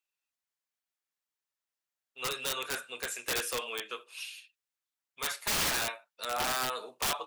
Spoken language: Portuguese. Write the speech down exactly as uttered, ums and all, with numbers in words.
Não, nunca, nunca se interessou muito. Mas, cara, uh, o papo